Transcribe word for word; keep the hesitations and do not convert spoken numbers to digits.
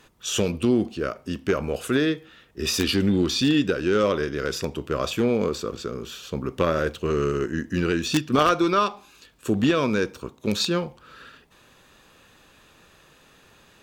son dos qui a hyper morflé, et ses genoux aussi. D'ailleurs, les, les récentes opérations, ça ne semble pas être une réussite. Maradona, il faut bien en être conscient,